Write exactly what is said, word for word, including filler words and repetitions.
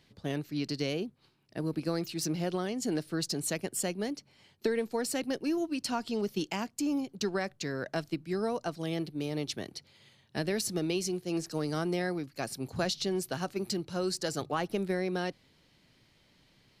Plan for you today. And we'll be going through some headlines in the first and second segment. Third and fourth segment, we will be talking with the acting director of the Bureau of Land Management. Uh, there's some amazing things going on there. We've got some questions. The Huffington Post doesn't like him very much.